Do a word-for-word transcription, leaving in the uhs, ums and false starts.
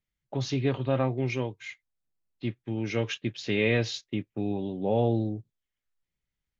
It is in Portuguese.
consiga rodar alguns jogos, tipo jogos tipo C S, tipo LoL,